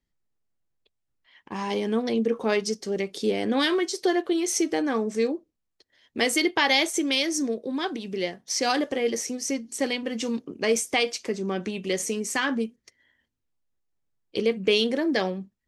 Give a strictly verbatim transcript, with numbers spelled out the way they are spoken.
Ah, eu não lembro qual editora que é. Não é uma editora conhecida, não, viu? Mas ele parece mesmo uma Bíblia. Você olha pra ele assim, você, você lembra de um- da estética de uma Bíblia, assim, sabe? Ele é bem grandão.